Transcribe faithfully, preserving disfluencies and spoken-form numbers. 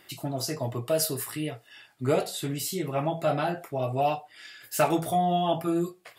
petit condensé qu'on ne peut pas s'offrir Goth, celui-ci est vraiment pas mal pour avoir... Ça reprend un peu